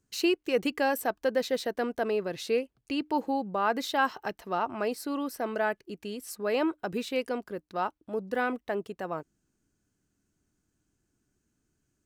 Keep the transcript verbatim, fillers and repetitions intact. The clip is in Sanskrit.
अशीत्यधिक सप्तदशशतं तमे वर्षे टीपुः बादशाह् अथवा मैसूरु सम्राट् इति स्वयम् अभिषेकं कृत्वा मुद्रां टङ्कितवान्।